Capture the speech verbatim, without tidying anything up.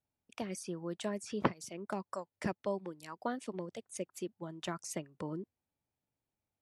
屆時會再次提醒各局及部門有關服務的直接運作成本